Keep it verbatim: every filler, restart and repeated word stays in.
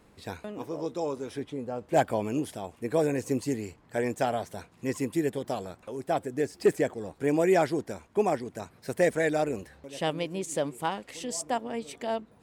Am făcut douăzeci și cinci, dar pleacă oameni, nu stau. Din cauza nesimțirii care e în țara asta. Nesimțire totală. Uitați, de ce ți acolo? Primăria ajută. Cum ajută? Să stai fraier la rând. Și am venit să-mi fac și stau aici ca